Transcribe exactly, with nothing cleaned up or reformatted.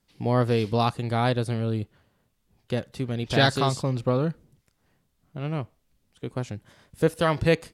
more of a blocking guy. Doesn't really get too many passes. Jack Conklin's brother? I don't know. It's a good question. Fifth round pick,